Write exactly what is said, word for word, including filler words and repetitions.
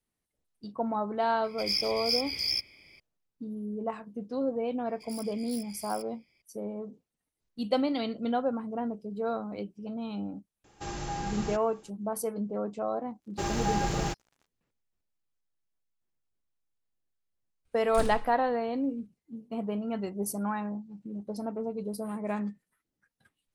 y cómo hablaba y todo. Y las actitudes de él no era como de niño, ¿sabes? Se... Y también mi, mi novio es más grande que yo, él tiene veintiocho, va a ser veintiocho ahora, y yo tengo veintitrés. Pero la cara de él es de niño de diecinueve, la persona piensa que yo soy más grande.